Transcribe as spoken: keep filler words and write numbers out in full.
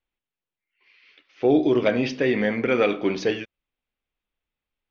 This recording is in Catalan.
Fou organista i membre del Consell de Guerra.